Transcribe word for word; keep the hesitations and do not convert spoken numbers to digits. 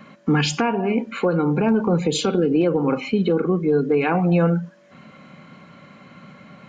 Más tarde fue nombrado confesor de Diego Morcillo Rubio de Auñón.